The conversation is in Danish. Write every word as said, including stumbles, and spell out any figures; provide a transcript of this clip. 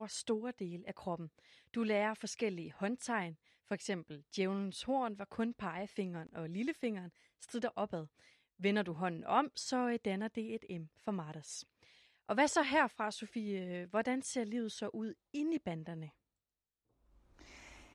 store dele af kroppen. Du lærer forskellige håndtegn. For eksempel djævelens horn, hvor kun pegefingeren og lillefingeren strider opad. Vender du hånden om, så danner det et M for martyrs. Og hvad så herfra, Sofie? Hvordan ser livet så ud inde i banderne?